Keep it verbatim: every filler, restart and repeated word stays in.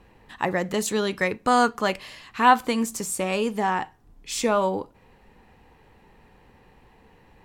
I read this really great book. Like, have things to say that show